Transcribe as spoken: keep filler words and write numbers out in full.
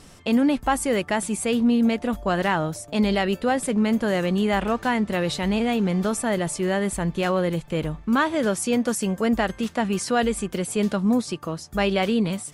En un espacio de casi seis mil metros cuadrados, en el habitual segmento de Avenida Roca entre Avellaneda y Mendoza de la ciudad de Santiago del Estero. Más de doscientos cincuenta artistas visuales y trescientos músicos, bailarines,